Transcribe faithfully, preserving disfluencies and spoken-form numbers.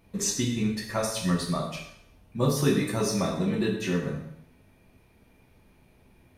speaking to customers much, mostly because of my limited German.